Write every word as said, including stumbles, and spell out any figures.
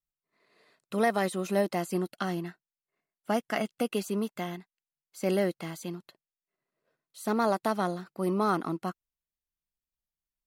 Tulevaisuus löytää sinut aina. Vaikka et tekisi mitään, se löytää sinut. Samalla tavalla kuin maan on pakko.